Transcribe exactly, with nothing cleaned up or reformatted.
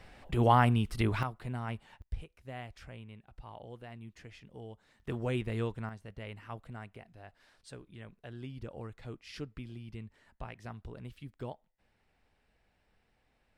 do I need to do? How can I pick their training apart, or their nutrition, or the way they organize their day, and how can I get there? So, you know, a leader or a coach should be leading by example. And if you've got